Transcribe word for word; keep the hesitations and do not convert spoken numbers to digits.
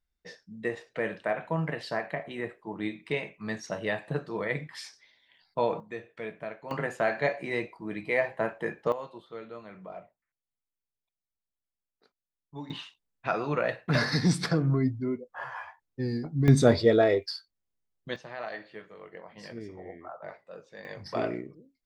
¿Despertar con resaca y descubrir que mensajeaste a tu ex? ¿O despertar con resaca y descubrir que gastaste todo tu sueldo en el bar? Uy, está dura, ¿eh? Está muy dura. Eh, mensaje a la ex. Mensaje a la ex, ¿cierto? Porque imagínate, es poco Sí, plata gastarse en el bar. sí.